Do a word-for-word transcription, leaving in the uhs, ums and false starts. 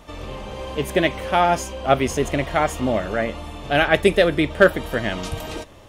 it's gonna cost, obviously it's gonna cost more, right? And I think that would be perfect for him.